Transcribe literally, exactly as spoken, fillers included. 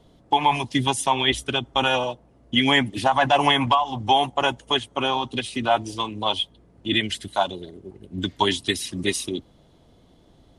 com uma motivação extra para, e um, em- já vai dar um embalo bom para depois para outras cidades onde nós iremos tocar eh, depois desse, desse